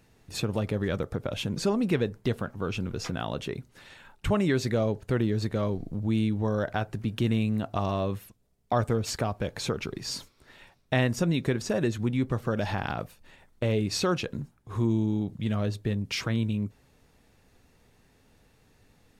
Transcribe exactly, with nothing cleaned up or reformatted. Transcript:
sort of like every other profession. So let me give a different version of this analogy. twenty years ago, thirty years ago, we were at the beginning of arthroscopic surgeries. And something you could have said is, would you prefer to have a surgeon who, you know, has been training